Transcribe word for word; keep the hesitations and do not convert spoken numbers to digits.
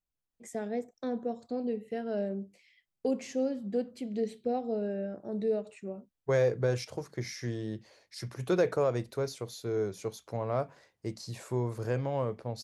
que ça reste important de faire euh, autre chose, d'autres types de sports euh, en dehors, tu vois. Ouais, bah, je trouve que je suis, je suis plutôt d'accord avec toi sur ce, sur ce point-là et qu'il faut vraiment euh, penser